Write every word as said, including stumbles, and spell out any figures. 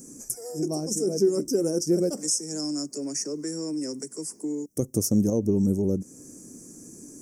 Že má, že se v životě ne. Když jsi hrál na Tomáše Shelbyho, měl bekovku. Tak to jsem dělal, bylo mi vole